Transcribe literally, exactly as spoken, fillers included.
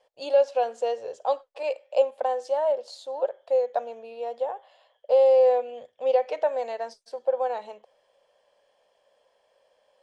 y los franceses, aunque en Francia del Sur, que también vivía allá, em, mira que también eran súper buena gente.